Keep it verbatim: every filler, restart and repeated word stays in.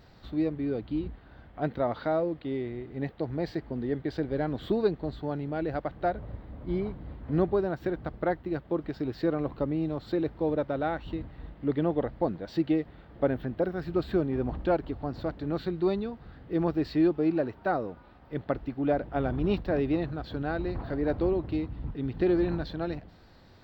su vida han vivido aquí, han trabajado, que en estos meses, cuando ya empieza el verano, suben con sus animales a pastar y no pueden hacer estas prácticas porque se les cierran los caminos, se les cobra talaje, lo que no corresponde. Así que para enfrentar esta situación y demostrar que Juan Sastre no es el dueño, hemos decidido pedirle al Estado, en particular a la ministra de Bienes Nacionales, Javiera Toro, que el Ministerio de Bienes Nacionales